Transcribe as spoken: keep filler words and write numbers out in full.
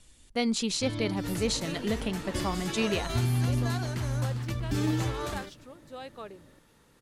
Then she shifted her position, looking for Tom and Julia.